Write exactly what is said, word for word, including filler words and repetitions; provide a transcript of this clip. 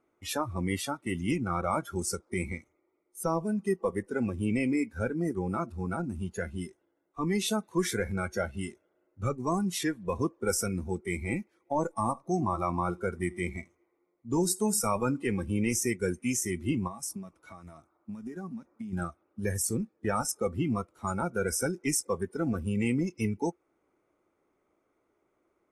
हमेशा हमेशा के लिए नाराज हो सकते हैं। सावन के पवित्र महीने में घर में रोना धोना नहीं चाहिए, हमेशा खुश रहना चाहिए। भगवान शिव बहुत प्रसन्न होते हैं और आपको मालामाल कर देते हैं। दोस्तों, सावन के महीने से गलती से भी मांस मत खाना, मदिरा मत पीना, लहसुन प्याज कभी मत खाना। दरअसल इस पवित्र महीने में इनको